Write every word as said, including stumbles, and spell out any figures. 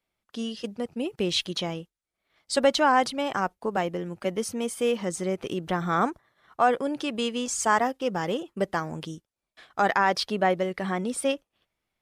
کی خدمت میں پیش کی جائے۔ سو بچوں، آج میں آپ کو بائبل مقدس میں سے حضرت ابراہیم اور ان کی بیوی سارہ کے بارے بتاؤں گی، اور آج کی بائبل کہانی سے